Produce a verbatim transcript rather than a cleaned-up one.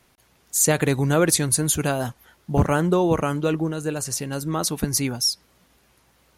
Se agregó una versión censurada, borrando o borrando algunas de las escenas más ofensivas.